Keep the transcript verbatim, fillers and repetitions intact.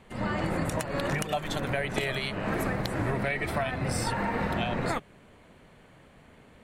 We all love each other very dearly. We're all very good friends. Um,